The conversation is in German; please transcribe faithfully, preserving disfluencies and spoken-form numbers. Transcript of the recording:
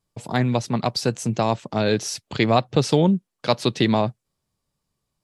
ein, was man absetzen darf als Privatperson. Gerade so Thema